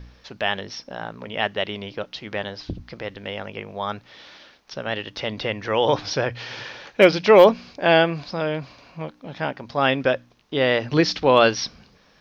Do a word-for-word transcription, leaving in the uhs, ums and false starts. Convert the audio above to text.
for banners. Um, when you add that in, he got two banners compared to me only getting one. So I made it a ten ten draw. So it was a draw. Um, so I can't complain. But yeah, list-wise,